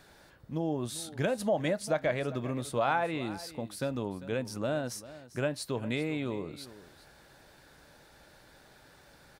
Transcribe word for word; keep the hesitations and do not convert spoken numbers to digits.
Nos grandes momentos da carreira do Bruno Soares, conquistando grandes slams, grandes torneios,